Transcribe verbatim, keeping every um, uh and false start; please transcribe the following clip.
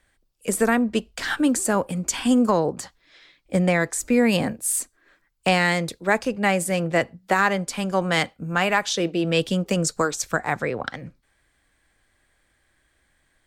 is that I'm becoming so entangled in their experience, and recognizing that that entanglement might actually be making things worse for everyone.